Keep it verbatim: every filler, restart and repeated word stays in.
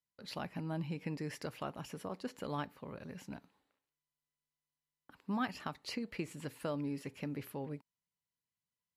such like, and then he can do stuff like that as well. Just delightful, really, isn't it? I might have two pieces of film music in before we